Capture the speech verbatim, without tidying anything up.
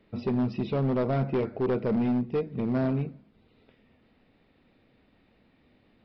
Se non si sono lavati accuratamente le mani,